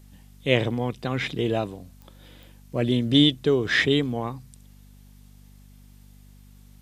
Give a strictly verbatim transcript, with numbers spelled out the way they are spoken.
et remontant chez les Lavons. Voilà bientôt chez moi.